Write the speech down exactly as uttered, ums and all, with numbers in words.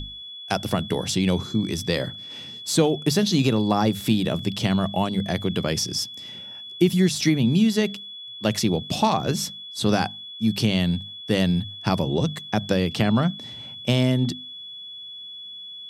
at the front door, so you know who is there. So essentially you get a live feed of the camera on your Echo devices. If you're streaming music, Lexi will pause so that you can then have a look at the camera. And